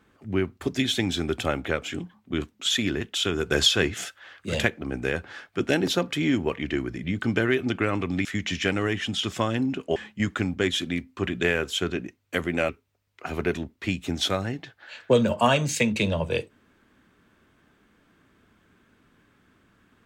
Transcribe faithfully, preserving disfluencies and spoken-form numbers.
We'll put these things in the time capsule. We'll seal it so that they're safe, yeah. protect them in there. But then it's up to you what you do with it. You can bury it in the ground and leave future generations to find, or you can basically put it there so that every now and then have a little peek inside. Well, no, I'm thinking of it